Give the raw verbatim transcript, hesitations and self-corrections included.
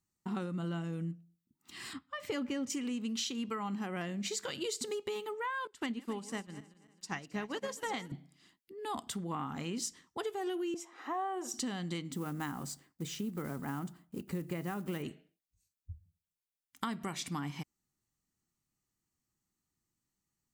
home alone. I feel guilty leaving Sheba on her own. She's got used to me being around twenty-four seven. Take her with us then. Not wise. What if Eloise has turned into a mouse? With Sheba around, it could get ugly. I brushed my hair.